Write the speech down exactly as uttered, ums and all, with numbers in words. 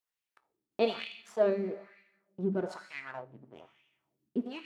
Anyway, so you've got to stop going around over there. If you